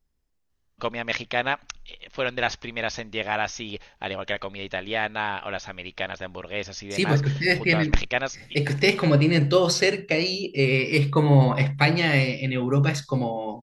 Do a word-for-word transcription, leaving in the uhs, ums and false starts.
comida mexicana eh, fueron de las primeras en llegar así, al igual que la comida italiana o las americanas de hamburguesas y Sí, demás, porque ustedes junto a las tienen, mexicanas. es que ustedes como tienen todo cerca ahí, eh, es como España eh, en Europa es como